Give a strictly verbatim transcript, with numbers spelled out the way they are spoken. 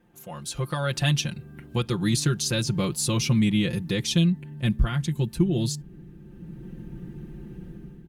Platforms hook our attention, what the research says about social media addiction, and practical tools.